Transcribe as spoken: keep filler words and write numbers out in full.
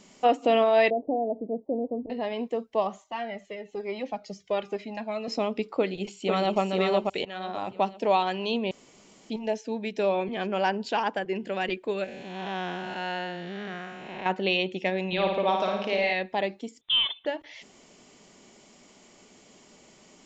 No, sono in realtà nella situazione completamente opposta, nel senso che io faccio sport fin da quando sono piccolissima, da quando avevo appena quattro anni. mi- Fin da subito mi hanno lanciata dentro vari corsi atletica, quindi ho provato anche parecchi sport.